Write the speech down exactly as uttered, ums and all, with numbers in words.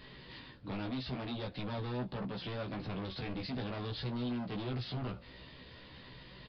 con aviso amarillo activado por posibilidad de alcanzar los treinta y siete grados en el interior sur.